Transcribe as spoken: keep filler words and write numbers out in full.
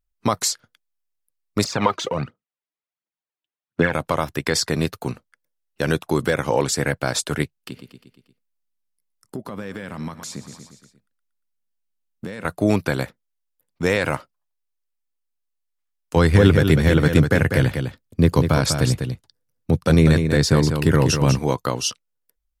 Max! Missä Max on? Veera parahti kesken itkun, ja nyt kuin verho olisi repäisty rikki. Kuka vei Veeran Maxin? Veera, kuuntele. Veera! Voi helvetin, helvetin perkele, Niko päästeli, mutta niin ettei se ollut kirous, vaan huokaus.